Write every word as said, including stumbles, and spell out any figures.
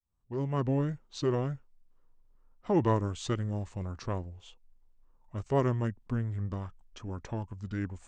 "Well, my boy," said I, "how about our setting off on our travels?" I thought I might bring him back to our talk of the day before.